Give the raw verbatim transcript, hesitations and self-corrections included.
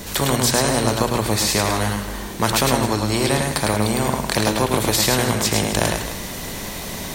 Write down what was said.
Tu non sei nella tua professione, ma ciò non vuol dire, caro mio, che la tua professione non sia in te.